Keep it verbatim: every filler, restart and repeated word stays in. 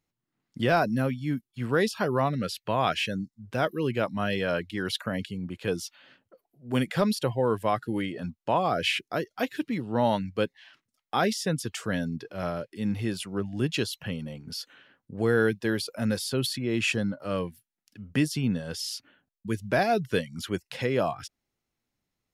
Yeah, now you you raise Hieronymus Bosch, and that really got my uh, gears cranking because when it comes to horror vacui and Bosch, I, I could be wrong, but I sense a trend uh, in his religious paintings where there's an association of busyness with bad things, with chaos.